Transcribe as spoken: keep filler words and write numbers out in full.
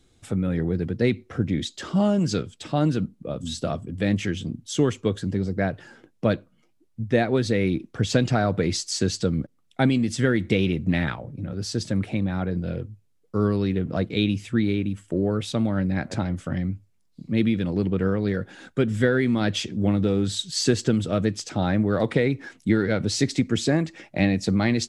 familiar with it, but they produce tons of tons of, of stuff, adventures and source books and things like that. But that was a percentile based system. I mean, it's very dated now. You know, the system came out in the early to like eighty-three, eighty-four, somewhere in that time frame, maybe even a little bit earlier, but very much one of those systems of its time where, okay, you have a sixty percent and it's a minus